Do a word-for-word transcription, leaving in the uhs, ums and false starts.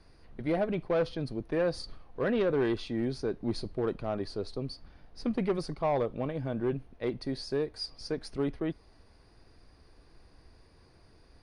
If you have any questions with this or any other issues that we support at Conde Systems, simply give us a call at one eight hundred, eight two six, six three three.